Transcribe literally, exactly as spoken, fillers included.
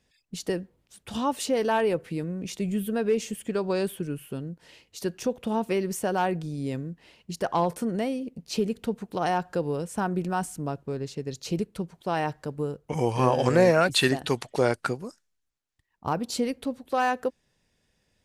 İşte tuhaf şeyler yapayım. İşte yüzüme beş yüz kilo boya sürülsün. İşte çok tuhaf elbiseler giyeyim. İşte altın ne? Çelik topuklu ayakkabı. Sen bilmezsin bak böyle şeyleri. Çelik topuklu ayakkabı Oha, o ne e, ya? iste. Çelik topuklu ayakkabı. Abi çelik topuklu ayakkabı